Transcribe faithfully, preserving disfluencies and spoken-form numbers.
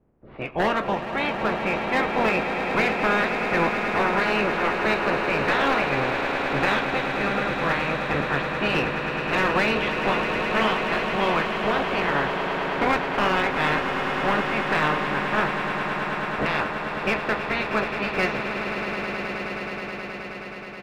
The audible frequency simply refers to a range of frequency values that the human brain can perceive, and a range from as low as twenty hertz to as high as twenty thousand hertz. Now, if the frequency is